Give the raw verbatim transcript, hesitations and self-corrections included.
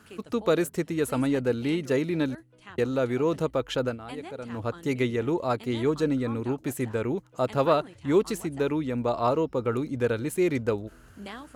ತುರ್ತು ಪರಿಸ್ಥಿತಿಯ ಸಮಯದಲ್ಲಿ ಜೈಲಿನಲ್ಲಿ ಎಲ್ಲ ವಿರೋಧ ಪಕ್ಷದ ನಾಯಕರನ್ನು ಹತ್ಯೆಗೈಯಲು ಆಕೆ ಯೋಜನೆಯನ್ನು ರೂಪಿಸಿದ್ದರು ಅಥವಾ ಯೋಚಿಸಿದ್ದರು ಎಂಬ ಆರೋಪಗಳು ಇದರಲ್ಲಿ ಸೇರಿದ್ದವು.